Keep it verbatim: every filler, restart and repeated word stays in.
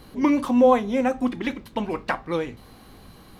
มึงขโมยอย่างนี้นะกูจะไปเรียกตำรวจจับเลย